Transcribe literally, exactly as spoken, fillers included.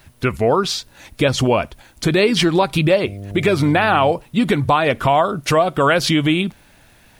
Divorce? Guess what? Today's your lucky day, because now you can buy a car, truck, or S U V